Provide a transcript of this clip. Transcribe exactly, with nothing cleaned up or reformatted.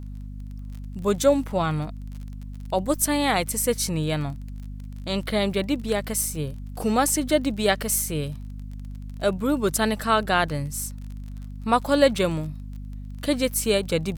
Bodwo mpoano, Ɔbotan a ɛte sɛ kyiniiɛ no, Nkran dwadibea kɛse, Kumasi dwadibea kɛse, Aburi Botanical Gardens, Makola Dwamu, Kejetia dwadibea.